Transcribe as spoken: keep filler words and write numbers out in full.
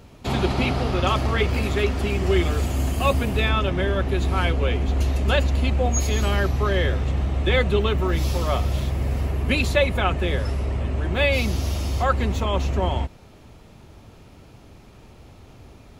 To the people that operate these eighteen-wheelers up and down America's highways, let's keep them in our prayers. They're delivering for us. Be safe out there and remain Arkansas strong.